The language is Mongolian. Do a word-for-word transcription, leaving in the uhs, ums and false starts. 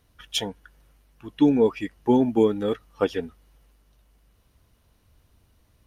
хүчин бүдүүн өөхийг бөөн бөөнөөр холино.